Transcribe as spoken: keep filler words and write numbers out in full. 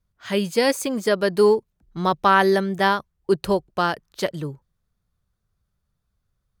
ꯍꯩꯖ ꯁꯤꯡꯖꯕꯗꯨ ꯃꯄꯥꯜ ꯂꯝꯗ ꯎꯠꯊꯣꯛꯄ ꯆꯠꯂꯨ꯫